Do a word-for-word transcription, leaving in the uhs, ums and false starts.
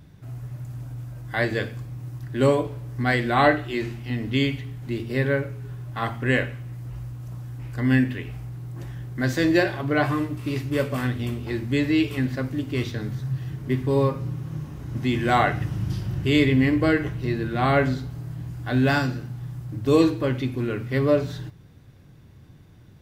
Isaac, lo, my Lord is indeed the hearer of prayer. Commentary. Messenger Abraham, peace be upon him, is busy in supplications before the Lord. He remembered his Lord's, Allah's, those particular favors